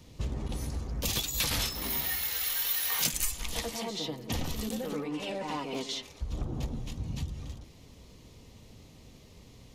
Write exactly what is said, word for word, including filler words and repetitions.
Attention, delivering care package.